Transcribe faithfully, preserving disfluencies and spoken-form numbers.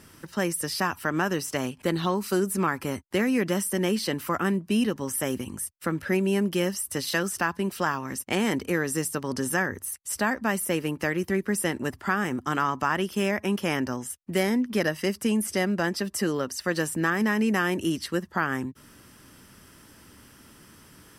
place to shop for Mother's Day than Whole Foods Market. They're your destination for unbeatable savings, from premium gifts to show-stopping flowers and irresistible desserts. Start by saving thirty-three percent with Prime on all body care and candles. Then get a fifteen-stem bunch of tulips for just nine ninety-nine each with Prime.